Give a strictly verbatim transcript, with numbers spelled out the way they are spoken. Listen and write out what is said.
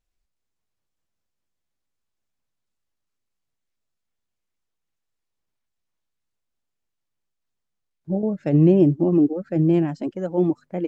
هو فنان، هو من جواه فنان، عشان كده هو مختلف.